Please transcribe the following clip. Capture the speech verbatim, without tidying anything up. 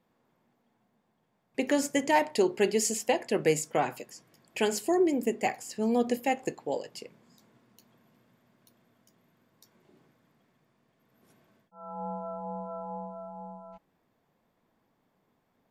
Because the type tool produces vector-based graphics, transforming the text will not affect the quality.